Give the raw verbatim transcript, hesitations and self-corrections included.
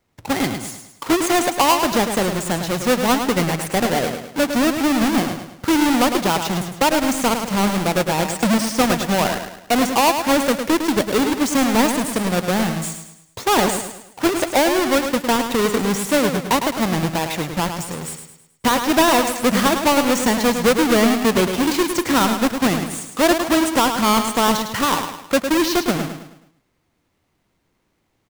Plans. Cruise has all the jet-setting essentials you'll want for your next getaway, like European linen, premium luggage options, buttery soft Italian leather bags, and there's so much more. And it's all priced at fifty to eighty percent less than similar brands. Plus, Quince only works with factories that use safe and ethical manufacturing practices. Pack your bags with high-quality essentials you'll be wearing for vacations to come with Quince. Go to quince dot com slash pack for free shipping.